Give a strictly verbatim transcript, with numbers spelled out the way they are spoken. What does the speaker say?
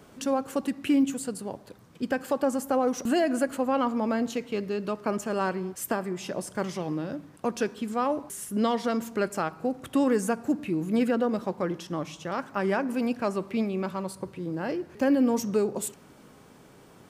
dotyczyła kwoty pięćset złotych. I ta kwota została już wyegzekwowana w momencie, kiedy do kancelarii stawił się oskarżony. Oczekiwał z nożem w plecaku, który zakupił w niewiadomych okolicznościach, a jak wynika z opinii mechanoskopijnej, ten nóż był